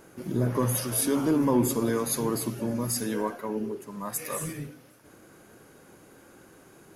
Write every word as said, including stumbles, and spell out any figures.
La construcción del mausoleo sobre su tumba se llevó a cabo mucho más tarde.